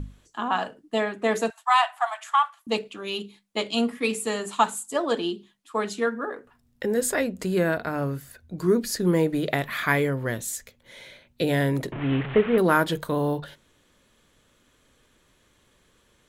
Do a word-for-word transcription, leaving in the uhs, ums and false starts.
Uh, there, there's a threat from a Trump victory that increases hostility towards your group. And this idea of groups who may be at higher risk and the physiological